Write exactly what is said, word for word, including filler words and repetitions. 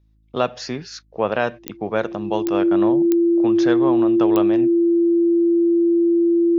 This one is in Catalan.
L'absis, quadrat i cobert amb volta de canó, conserva un entaulament